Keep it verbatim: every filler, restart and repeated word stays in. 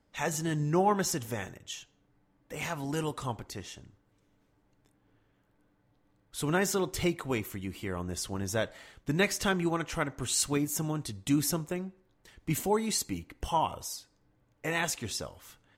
has an enormous advantage. They have little competition. So a nice little takeaway for you here on this one is that the next time you want to try to persuade someone to do something, before you speak, pause and ask yourself,